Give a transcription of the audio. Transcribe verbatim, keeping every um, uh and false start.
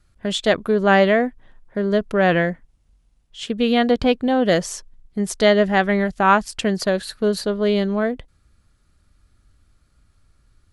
Her step grew lighter, her lip redder. She began to take notice, instead of having her thoughts turn so exclusively inward.